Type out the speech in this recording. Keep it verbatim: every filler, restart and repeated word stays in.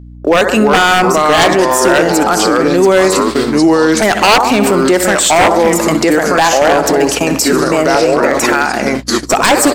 working moms, graduate students, entrepreneurs, entrepreneurs, and all came from different struggles and different backgrounds when it came to managing their time. So I took